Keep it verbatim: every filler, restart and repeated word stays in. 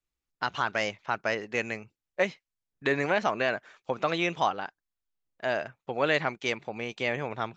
อ่ะผ่านไปผ่านไปเดือนหนึ่งเอ้ยเดือนหนึ่งไม่สองเดือนอ่ะผมต้องยื่นพอร์ตละเออผมก็เลยทำเกมผมมีเกมที่ผมท